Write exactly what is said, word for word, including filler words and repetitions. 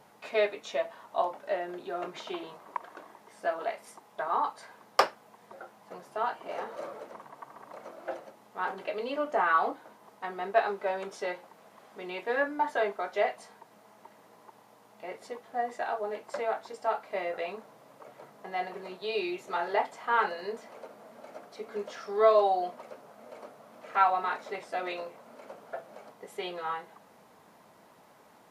curvature of um, your machine. So let's start. So I'm going to start here. Right, I'm going to get my needle down, and remember I'm going to manoeuvre my sewing project, get it to a place that I want it to actually start curving, and then I'm going to use my left hand to control how I'm actually sewing the seam line.